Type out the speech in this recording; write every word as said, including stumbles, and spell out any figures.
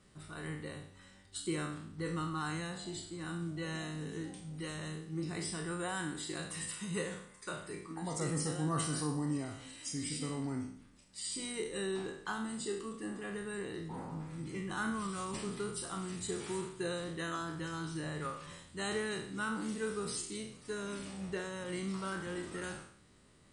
Vater, der stiam de mamaia, si stiam de, de Mihai Sadoveanu și atât e toate cunoștințele. Cum ați ajuns să cunoașteți România și pe români? Și uh, am început, într-adevăr, în anul nou, cu toți am început uh, de, la, de la zero. Dar uh, m-am îndrăgostit uh, de limba, de literatură